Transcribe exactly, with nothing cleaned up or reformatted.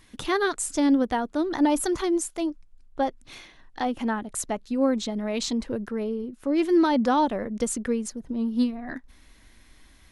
I cannot stand without them, and I sometimes think, but I cannot expect your generation to agree, for even my daughter disagrees with me here.